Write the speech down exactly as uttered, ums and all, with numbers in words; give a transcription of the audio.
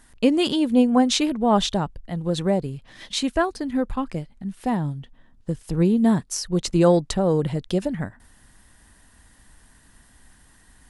In the evening, when she had washed up and was ready, she felt in her pocket and found the three nuts which the old toad had given her.